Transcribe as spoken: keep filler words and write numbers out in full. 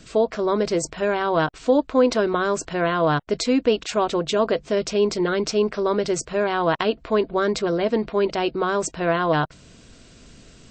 four kilometers per hour, four point zero miles per hour. The two-beat trot or jog at thirteen to nineteen kilometers per hour, eight point one to eleven point eight miles per hour.